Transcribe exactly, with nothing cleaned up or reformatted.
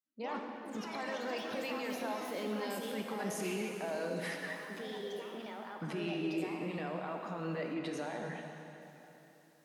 Yeah, it's part of like putting yourself in the frequency of the, you know, outcome the, you know, outcome that you desire.